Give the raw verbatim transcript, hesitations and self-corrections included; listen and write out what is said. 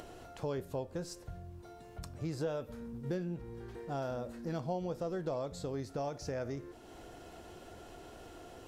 toy focused. He's uh, been uh, in a home with other dogs, so he's dog savvy.